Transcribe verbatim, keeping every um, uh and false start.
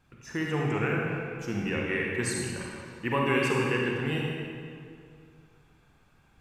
최종전을 준비하게 됐습니다. 이번 대회에서 우리 대표팀이